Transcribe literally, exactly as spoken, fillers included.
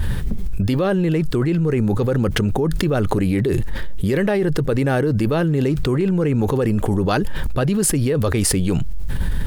திவால்நிலை தொழில்முறை முகவர் மற்றும் கோட்திவால் குறியீடு இரண்டாயிரத்து பதினாறு திவால்நிலை தொழில்முறை முகவரின் குழுவால் பதிவு செய்ய வகை செய்யும்.